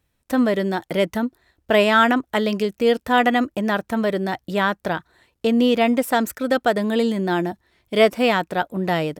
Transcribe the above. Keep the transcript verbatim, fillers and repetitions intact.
ർത്ഥം വരുന്ന രഥം, പ്രയാണം അല്ലെങ്കിൽ തീർത്ഥാടനം എന്നർത്ഥം വരുന്ന യാത്ര എന്നീ രണ്ട് സംസ്കൃത പദങ്ങളിൽ നിന്നാണ് രഥയാത്ര ഉണ്ടായത്